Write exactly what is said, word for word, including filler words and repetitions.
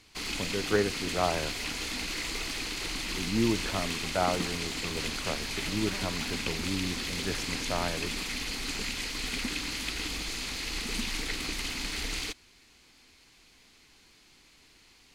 their greatest desire, that you would come to bow your knees to the living Christ, that you would come to believe in this Messiah. That